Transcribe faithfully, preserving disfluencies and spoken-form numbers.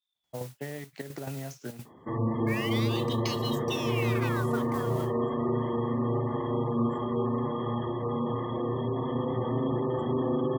Okey, ¿qué planeaste? Ay, ¿qué tal es que?